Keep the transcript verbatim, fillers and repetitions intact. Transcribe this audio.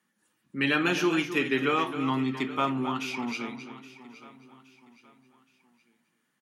Mais la majorité des lords n'en était pas moins changée.